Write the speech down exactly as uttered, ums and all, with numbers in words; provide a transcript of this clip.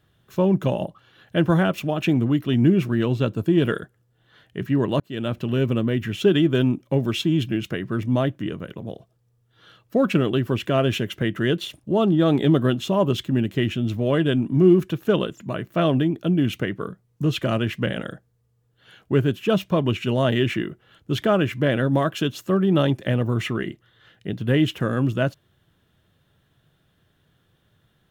phone call, and perhaps watching the weekly newsreels at the theater. If you were lucky enough to live in a major city, then overseas newspapers might be available. Fortunately for Scottish expatriates, one young immigrant saw this communications void and moved to fill it by founding a newspaper, the Scottish Banner. With its just-published July issue, the Scottish Banner marks its thirty-ninth anniversary. In today's terms, that's